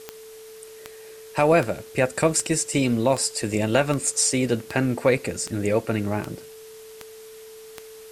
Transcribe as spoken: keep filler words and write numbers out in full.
However, Piatkowski's team lost to the eleventh seeded Penn Quakers in the opening round.